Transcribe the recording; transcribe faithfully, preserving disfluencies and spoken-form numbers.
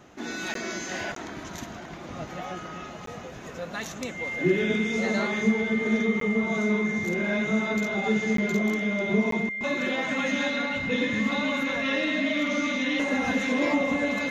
To najśmiej potem.